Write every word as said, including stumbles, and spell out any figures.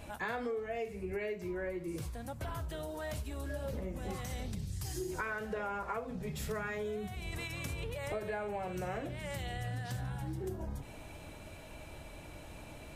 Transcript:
I'm ready, ready, ready. And uh, I will be trying other one now.